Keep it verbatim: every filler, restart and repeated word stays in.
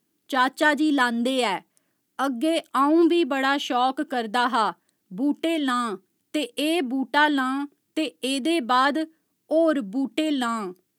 चाचा जी लांदे ऐ अग्गे अ'ऊं बी बड़ा शौक करदा हा बूह्टे लां ते एह् बूह्टा लां ते एह्दे बाद होर बूह्टे लां